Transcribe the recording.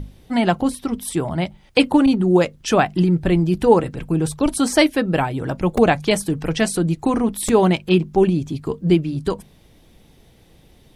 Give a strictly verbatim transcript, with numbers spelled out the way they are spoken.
nella costruzione e con i due, cioè l'imprenditore per cui lo scorso sei febbraio la Procura ha chiesto il processo di corruzione e il politico De Vito,